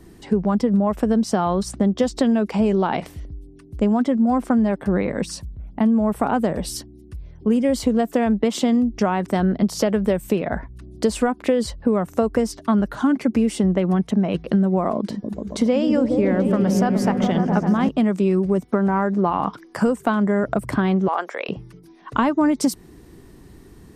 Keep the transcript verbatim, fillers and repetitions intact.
who wanted more for themselves than just an okay life. They wanted more from their careers and more for others. Leaders who let their ambition drive them instead of their fear. Disruptors who are focused on the contribution they want to make in the world. Today you'll hear from a subsection of my interview with Bernard Law, co-founder of Kind Laundry. I wanted to